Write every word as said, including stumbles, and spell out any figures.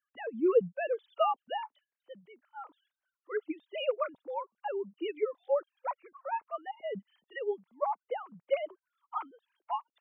Now you had better stop that, said Big Klaus, for if you say it once more, I will give your horse such a crack on the head that it will drop down dead on the spot.